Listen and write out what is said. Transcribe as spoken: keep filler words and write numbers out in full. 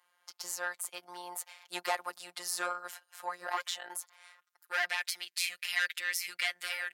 Desserts, it means you get what you deserve for your actions. We're about to meet two characters who get their